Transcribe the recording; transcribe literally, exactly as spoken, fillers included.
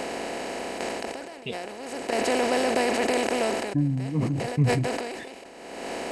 पता नहीं यार, हो सकता है। चलो वल्लभ भाई पटेल को लॉक कर देते हैं, गलत है तो कोई